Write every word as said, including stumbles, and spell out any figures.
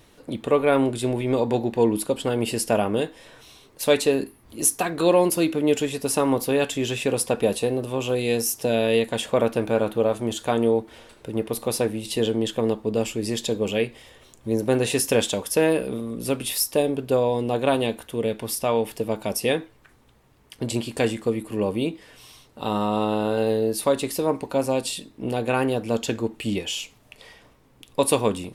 i program, gdzie mówimy o Bogu po ludzku, przynajmniej się staramy. Słuchajcie, jest tak gorąco i pewnie czujecie to samo co ja, czyli że się roztapiacie. Na dworze jest e, jakaś chora temperatura, w mieszkaniu, pewnie po skosach widzicie, że mieszkam na poddaszu, jest jeszcze gorzej, więc będę się streszczał. Chcę zrobić wstęp do nagrania, które powstało w te wakacje, dzięki Kazikowi Królowi. A, słuchajcie, chcę Wam pokazać nagrania Dlaczego pijesz. O co chodzi?